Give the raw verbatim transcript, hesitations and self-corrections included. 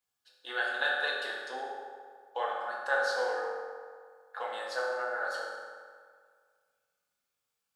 Imagínate que tú, por no estar solo, comienzas una relación